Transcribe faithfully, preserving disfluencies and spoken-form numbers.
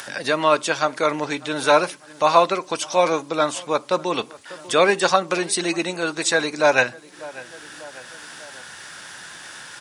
Jamoatchi hamkor Muhiddin Zarif Bahodir Qo'chqorov bilan suhbatda bo'lib, joriy jahon birinchiligining o'zgachaliklari